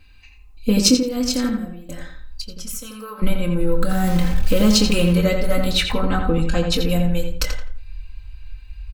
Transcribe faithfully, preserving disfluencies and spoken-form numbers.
Ekibira ky'amabira kye kisinga obunene mu Uganda era kigendera ddala ne kikoona ku bikajjo bya Metta.